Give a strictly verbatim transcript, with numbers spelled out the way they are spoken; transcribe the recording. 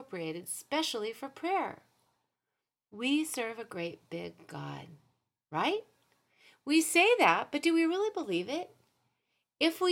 appropriated specially for prayer. We serve a great big God, right? We say that, but do we really believe it? If we